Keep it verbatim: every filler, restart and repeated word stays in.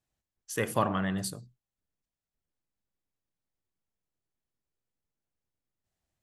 se forman en eso.